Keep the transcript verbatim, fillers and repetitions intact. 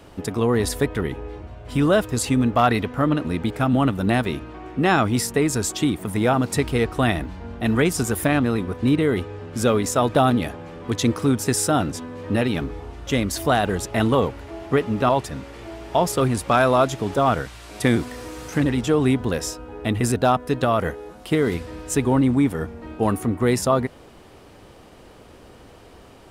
It's a glorious victory. He left his human body to permanently become one of the Na'vi. Now he stays as chief of the Amaticea clan and raises a family with Neytiri, Zoe Saldana, which includes his sons, Netium, James Flatters and Loke, Britton Dalton. Also his biological daughter, Took, Trinity Jolie Bliss, and his adopted daughter, Kiri, Sigourney Weaver, born from Grace August.